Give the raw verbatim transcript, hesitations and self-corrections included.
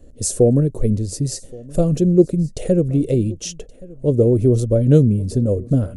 His former acquaintances found him looking terribly aged, although he was by no means an old man.